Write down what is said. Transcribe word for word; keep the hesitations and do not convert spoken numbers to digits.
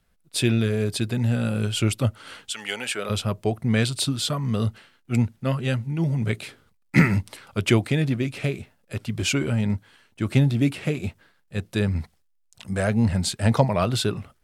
til, øh, til den her øh, søster, som Jonas jo ellers har brugt en masse tid sammen med. Sådan, nå ja, nu er hun væk. Og Joe Kennedy vil ikke have, at de besøger hende. Joe Kennedy vil ikke have, at øh, hverken hans, han kommer der aldrig selv,